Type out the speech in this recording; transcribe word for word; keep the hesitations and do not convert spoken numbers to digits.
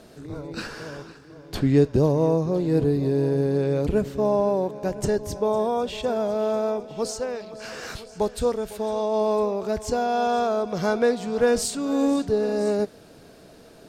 توی دایره رفاقتت باشم حسین، با تو رفاقتم همه جور سوده.